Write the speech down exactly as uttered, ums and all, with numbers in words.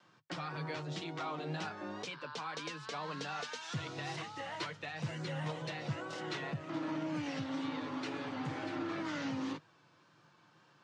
Call her girls and she rolling up. Hit the party, it's going up. Shake that, work that, move that, yeah.